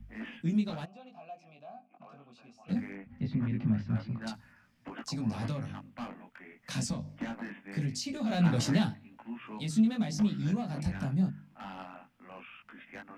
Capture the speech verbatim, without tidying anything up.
의미가 완전히 달라집니다. 들어보시겠어요? 예수님 이렇게 말씀하신 거죠. 지금 놔둬라. 가서 그를 치료하라는 것이냐? 예수님의 말씀이 이와 같았다면